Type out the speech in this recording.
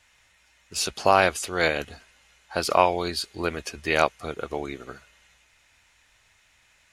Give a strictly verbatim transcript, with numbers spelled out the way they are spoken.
The supply of thread has always limited the output of a weaver.